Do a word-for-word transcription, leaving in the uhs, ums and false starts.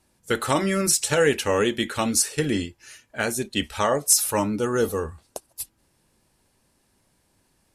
The commune's territory becomes hilly as it departs from the river.